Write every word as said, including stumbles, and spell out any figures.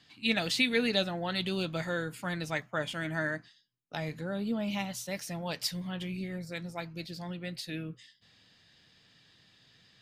you know, she really doesn't want to do it, but her friend is like pressuring her, like, girl, you ain't had sex in what, two hundred years? And it's like, bitch, it's only been two.